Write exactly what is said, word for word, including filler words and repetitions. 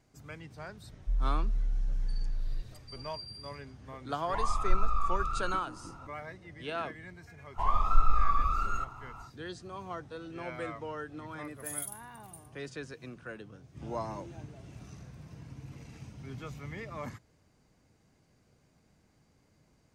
Many times, um, but not not in. Not in Lahore is famous for chanas. But I, you've been, yeah, you've been in this in hotels, and it's not good. There is no hotel, no yeah, billboard, no anything. Wow. Taste is incredible. Wow. Is it just for me, or?